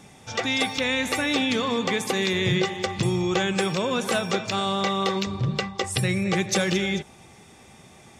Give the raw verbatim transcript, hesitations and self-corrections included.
सृष्टि के संयोग से पूरन हो सब काम, सिंह चढ़ी